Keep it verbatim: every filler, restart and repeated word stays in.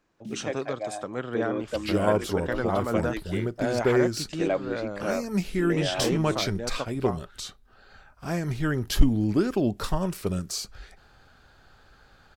مش música هتقدر cagada, ¿no? تستمر Pero يعني في también Jobs في are مكان applied العمل ده. from limit these آه، حاجات days. Que كتير la música I am hearing le too much هينفع إن هي تقطع. entitlement. I am hearing too little confidence